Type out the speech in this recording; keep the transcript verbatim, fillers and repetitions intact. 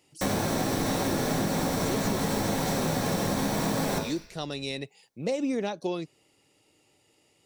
Youth coming in, maybe you're not going